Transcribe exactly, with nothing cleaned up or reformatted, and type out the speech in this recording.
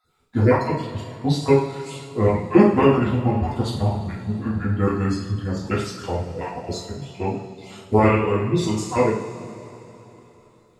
gemacht hat, was ich gewusst habe. Ähm, irgendwann werde ich nochmal einen Podcast machen, in der der sich mit dem ganzen Rechtskram auskennt, glaube ich. Weil äh, Nüsse ist Arbeit